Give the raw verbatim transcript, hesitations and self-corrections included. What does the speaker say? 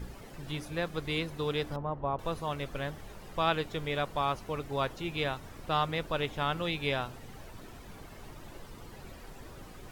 जिसलै बदेस दौरे थमां बापस औने परैंत्त भारत च मेरा पासपोर्ट गोआची गेआ तां में परेशान होई गेआ।